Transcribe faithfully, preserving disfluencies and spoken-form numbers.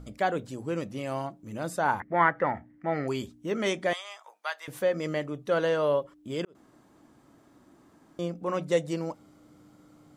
Ikaro jiwenu dion minosa bon aton mon oui ye me kan o ba de fe mi medu tole o ye bono jajinu